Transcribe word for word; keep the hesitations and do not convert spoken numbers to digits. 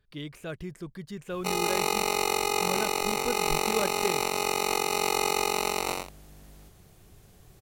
केकसाठी चुकीची चव निवडायची मला खूपच भीती वाटतेय.